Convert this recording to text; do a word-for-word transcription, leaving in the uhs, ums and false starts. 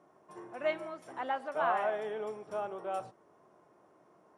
Remus all'Azrael. Vai lontano da